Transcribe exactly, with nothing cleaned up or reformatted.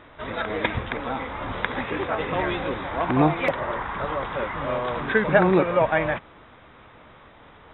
No. Two pounds of a lot, ain't it?